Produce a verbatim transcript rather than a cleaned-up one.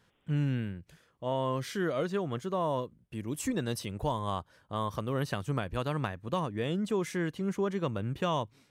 嗯，哦、呃，是，而且我们知道，比如去年的情况啊，嗯、呃，很多人想去买票，但是买不到，原因就是听说这个门票